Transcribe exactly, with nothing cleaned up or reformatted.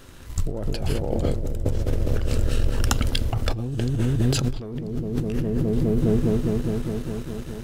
Waterfall. Upload. It's uploading.